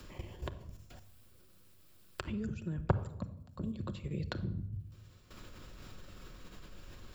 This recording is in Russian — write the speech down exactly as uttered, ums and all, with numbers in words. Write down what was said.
южная парк конъюнктивит